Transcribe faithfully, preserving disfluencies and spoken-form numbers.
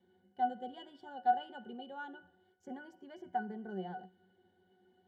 cando tería deixado a carreira o primeiro ano se non estivese tan ben rodeada.